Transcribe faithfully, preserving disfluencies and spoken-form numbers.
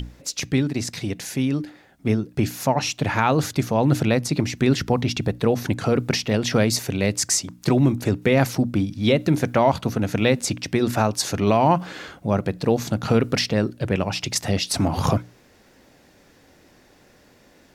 Das Spiel riskiert viel, weil bei fast der Hälfte von allen Verletzungen im Spielsport ist die betroffene Körperstelle schon eins verletzt gewesen. Darum empfiehlt B F U bei jedem Verdacht auf eine Verletzung das Spielfeld zu verlassen und an der betroffenen Körperstelle einen Belastungstest zu machen.